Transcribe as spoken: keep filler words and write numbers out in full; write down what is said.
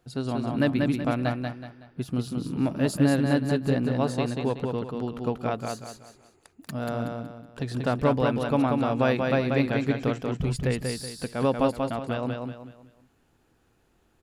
sezonā nebija vispār ne. Vismaz es ne, nedzirdēju, nelasīju neko par to, ka būtu kaut kādas teiksim tā problēmas komandā, vai, vai vienkārši Viktors būtu izteicis tā kā vēl pastiprināt vēlmi.